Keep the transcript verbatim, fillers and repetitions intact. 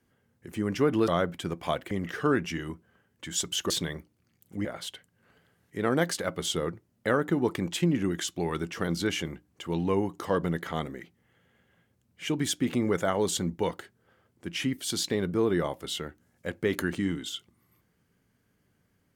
If you enjoyed listening to the podcast, I encourage you to subscribe. We asked. In our next episode, Erica will continue to explore the transition to a low-carbon economy. She'll be speaking with Allison Book, the Chief Sustainability Officer at Baker Hughes.